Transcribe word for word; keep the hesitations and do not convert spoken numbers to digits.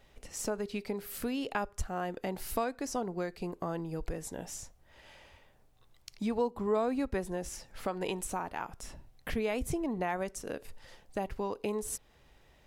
so that you can free up time and focus on working on your business. You will grow your business from the inside out, creating a narrative that will ins-